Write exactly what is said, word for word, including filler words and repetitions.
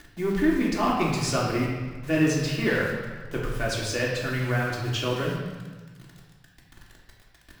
You appear to be talking to somebody that isn't here, the professor said, turning round to the children.